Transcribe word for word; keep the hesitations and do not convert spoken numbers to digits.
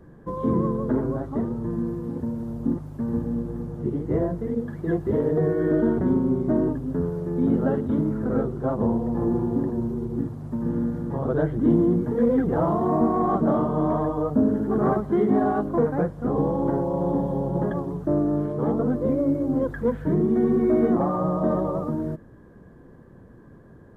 Приветы все пели и затих разговор. Подожди, ребята, рассеят костров, чтобы ты не спешила.